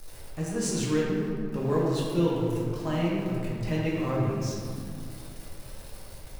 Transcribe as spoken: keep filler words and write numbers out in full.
As this is written, the world is filled with the clang of contending armies.